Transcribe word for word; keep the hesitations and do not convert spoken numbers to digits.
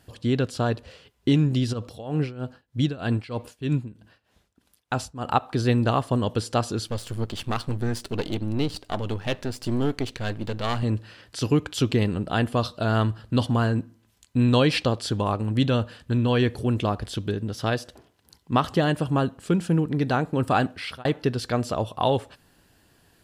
auch jederzeit in dieser Branche wieder einen Job finden. Erstmal abgesehen davon, ob es das ist, was du wirklich machen willst oder eben nicht, aber du hättest die Möglichkeit, wieder dahin zurückzugehen und einfach ähm, nochmal einen Neustart zu wagen und wieder eine neue Grundlage zu bilden. Das heißt, mach dir einfach mal fünf Minuten Gedanken und vor allem schreib dir das Ganze auch auf.